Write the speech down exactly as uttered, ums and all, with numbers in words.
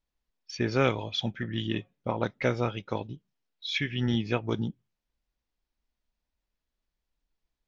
Ses œuvres sont publiées par la Casa Ricordi, Suvini Zerboni.